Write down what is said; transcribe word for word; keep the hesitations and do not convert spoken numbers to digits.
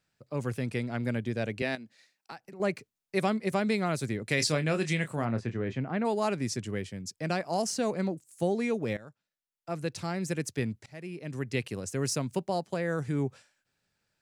overthinking. I'm going to do that again. I, like, if I'm if I'm being honest with you, okay, so I know the Gina Carano situation. I know a lot of these situations. And I also am fully aware of the times that it's been petty and ridiculous. There was some football player who